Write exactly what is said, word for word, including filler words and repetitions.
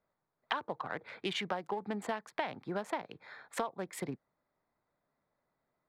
Apple Card, issued by Goldman Sachs Bank, U S A, Salt Lake City.